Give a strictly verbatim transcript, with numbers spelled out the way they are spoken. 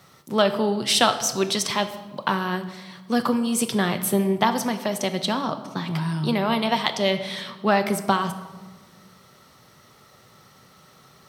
local shops would just have uh, local music nights, and that was my first ever job. Like, wow. you know, I never had to work as bar